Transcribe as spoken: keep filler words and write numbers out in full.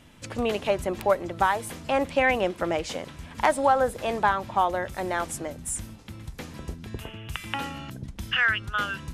Communicates important device and pairing information, as well as inbound caller announcements. Pairing mode.